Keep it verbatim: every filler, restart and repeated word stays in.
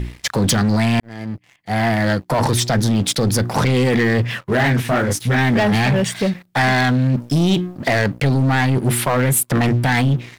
com o John Lennon, uh, corre os Estados Unidos todos a correr, uh, Run Forrest Run, Run, né? Forrest, yeah. um, e uh, pelo meio o Forrest também tem